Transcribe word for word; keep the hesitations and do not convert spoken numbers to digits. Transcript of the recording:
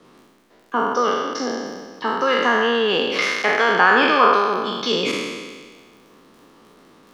닭돌, 닭도리탕이 약간 난이도가 좀 있긴 있어.